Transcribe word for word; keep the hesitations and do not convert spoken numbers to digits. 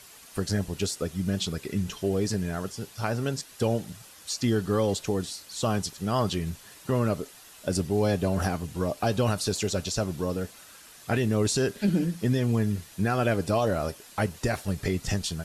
for example, just like you mentioned, like in toys and in advertisements, don't steer girls towards science and technology. And growing up as a boy, I don't have a bro, I don't have sisters. I just have a brother. I didn't notice it. Mm-hmm. And then when, now that I have a daughter, I like, I definitely pay attention.